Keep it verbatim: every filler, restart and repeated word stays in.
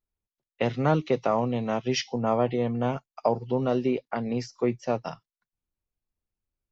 Ernalketa honen arrisku nabariena haurdunaldi anizkoitza da.